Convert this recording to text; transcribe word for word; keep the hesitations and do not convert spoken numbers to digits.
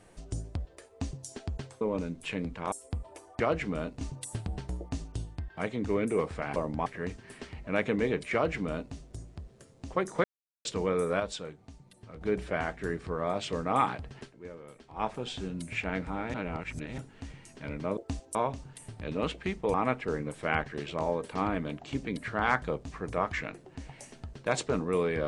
The one in Qingtao. Judgment. I can go into a fast or a monastery, and I can make a judgment quite quick as to whether that's a, a good factory for us or not. We have an office in Shanghai, and another, and those people monitoring the factories all the time and keeping track of production. That's been really a